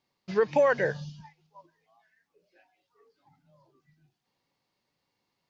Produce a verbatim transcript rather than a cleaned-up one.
Reporter